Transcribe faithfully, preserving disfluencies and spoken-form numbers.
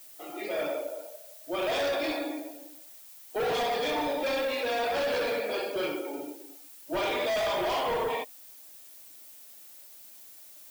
ولكن أؤخرك إلى أجل أجلته وإلى وقت